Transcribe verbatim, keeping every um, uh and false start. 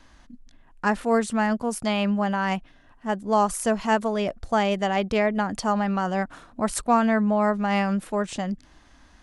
I forged my uncle's name when I had lost so heavily at play that I dared not tell my mother or squander more of my own fortune.